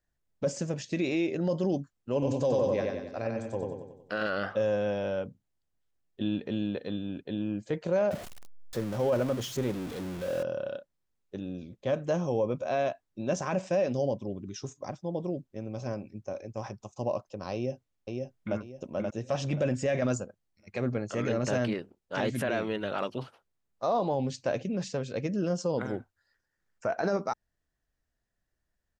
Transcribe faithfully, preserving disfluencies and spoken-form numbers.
بس فبشتري ايه المضروب اللي هو المستورد، يعني بيتقال عليه مستورد. اه. آه ال ال ال الفكره في ان هو لما بيشتري ال ال الكاب ده، هو بيبقى الناس عارفه ان هو مضروب، اللي بيشوف عارف ان هو مضروب. يعني مثلا انت انت واحد انت في طبقه اجتماعيه، هي ما مم. ت- ما تنفعش تجيب بالنسياجه مثلا. يعني كاب البالنسياجه أما ده انت مثلا اكيد ألف هيتسرق جنيه منك على طول. اه، ما هو مش اكيد، مش, مش اكيد اللي الناس هو مضروب. آه. فانا ببقى